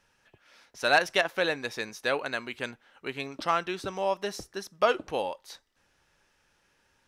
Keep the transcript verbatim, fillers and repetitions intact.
So let's get filling this in still, and then we can we can try and do some more of this this boat port.